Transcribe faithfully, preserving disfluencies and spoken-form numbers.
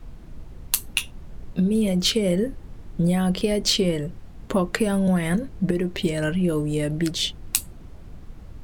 Mia achiel nyaka achiel poke ang'wen bedo piero ariyo wiye abich.